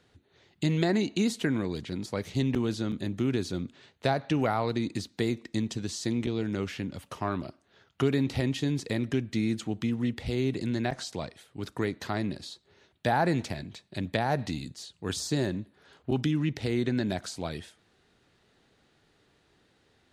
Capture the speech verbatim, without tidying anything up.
In many Eastern religions, like Hinduism and Buddhism, that duality is baked into the singular notion of karma. Good intentions and good deeds will be repaid in the next life with great kindness. Bad intent and bad deeds, or sin, will be repaid in the next life